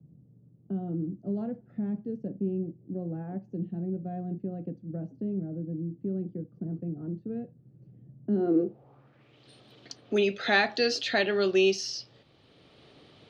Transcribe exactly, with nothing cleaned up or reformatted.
Um, a lot of practice at being relaxed and having the violin feel like it's resting rather than you feel like you're clamping onto it. Um, when you practice, try to release